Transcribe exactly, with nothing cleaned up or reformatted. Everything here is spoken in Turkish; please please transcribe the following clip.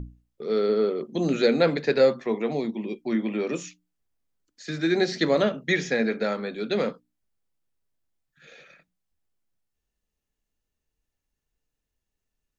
Ee, bunun üzerinden bir tedavi programı uygulu- uyguluyoruz. Siz dediniz ki bana bir senedir devam ediyor, değil mi?